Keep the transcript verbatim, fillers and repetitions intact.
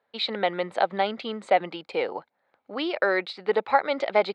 Amendments of nineteen seventy-two. We urged the Department of Education